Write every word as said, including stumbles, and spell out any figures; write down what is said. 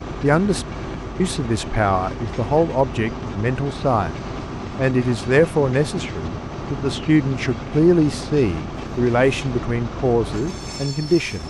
The understood use of this power is the whole object of mental science, and it is therefore necessary that the student should clearly see the relation between causes and conditions.